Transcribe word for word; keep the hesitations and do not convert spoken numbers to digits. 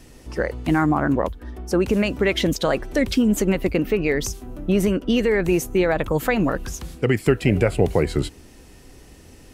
accurate in our modern world. So we can make predictions to like thirteen significant figures using either of these theoretical frameworks. There'll be thirteen decimal places.